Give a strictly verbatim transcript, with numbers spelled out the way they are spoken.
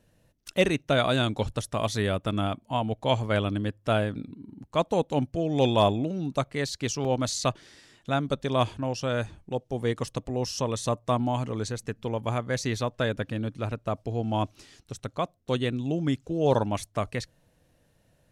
Erittäin ajankohtaista asiaa tänä aamukahveilla, nimittäin katot on pullollaan lunta Keski-Suomessa. Lämpötila nousee loppuviikosta plussalle, saattaa mahdollisesti tulla vähän vesisateitakin. Nyt lähdetään puhumaan tuosta kattojen lumikuormasta. Kes-